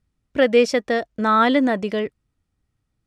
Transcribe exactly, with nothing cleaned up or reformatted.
പ്രദേശത്ത് നാല് നദികൾ